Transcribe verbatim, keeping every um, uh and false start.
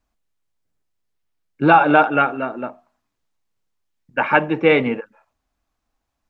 لا لا لا لا لا، ده حد تاني ده.